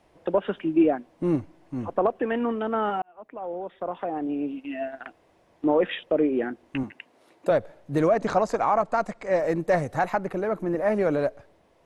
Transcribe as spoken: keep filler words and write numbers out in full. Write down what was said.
كنت باصص لدي يعني. امم فطلبت منه ان انا اطلع، وهو الصراحه يعني ما وقفش طريقي يعني. امم طيب دلوقتي خلاص الاعاره بتاعتك انتهت، هل حد كلمك من الاهلي ولا لا؟